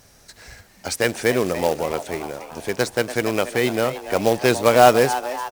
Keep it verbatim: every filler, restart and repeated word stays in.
Estem fent una molt bona feina. De fet, estem fent una feina que moltes vegades